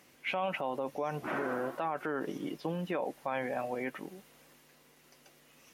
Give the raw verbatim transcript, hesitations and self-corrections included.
商朝的官职大致以宗教官员为主。